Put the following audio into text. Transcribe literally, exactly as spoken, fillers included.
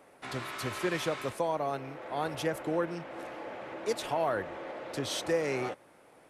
To, to finish up the thought on, on Jeff Gordon, it's hard to stay